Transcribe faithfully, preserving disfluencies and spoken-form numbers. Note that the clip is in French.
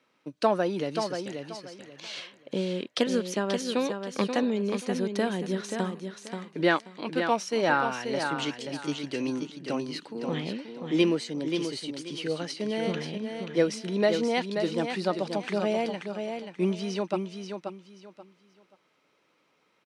Donc t'envahis la vie T'envahis sociale. La vie sociale. Et quelles Et observations, quelles observations ont amené ces auteurs à dire ça, ça Eh bien, on peut bien, penser on peut à penser la subjectivité qui domine dans le discours, ouais, ouais. l'émotionnel qui se substitue au rationnel. Ouais, ouais. Il y a aussi l'imaginaire qui devient plus important que le réel. Une vision par une vision par